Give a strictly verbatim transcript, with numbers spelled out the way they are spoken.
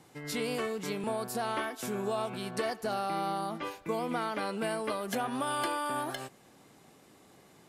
지우지 못할 추억이 됐다 볼만한 멜로드라마